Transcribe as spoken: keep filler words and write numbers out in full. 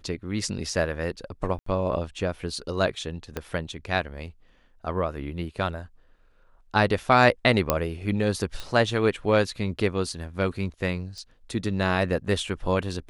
recently said of it, apropos of Joffre's election to the French Academy, a rather unique honour, "I defy anybody who knows the pleasure which words can give us in evoking things, to deny that this report has appeared